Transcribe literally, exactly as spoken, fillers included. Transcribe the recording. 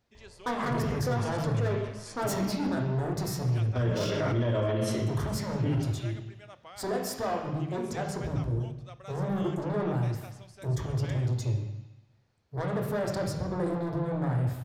I had to exhaust to drink. I didn't even notice anything. I know that I'm not of anything. Because I needed you. So let's start with the eight types of people that you need in your life in twenty twenty-two. One of the first types of people that you need in your life